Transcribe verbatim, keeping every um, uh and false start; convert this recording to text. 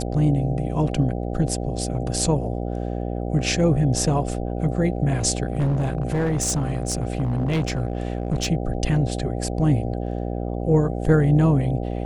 explaining the ultimate principles of the soul, would show himself a great master in that very science of human nature which he pretends to explain, or very knowing